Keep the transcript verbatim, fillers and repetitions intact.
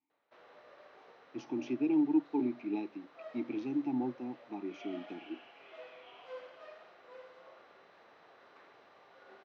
Es considera un grup polifilètic i presenta molta variació interna.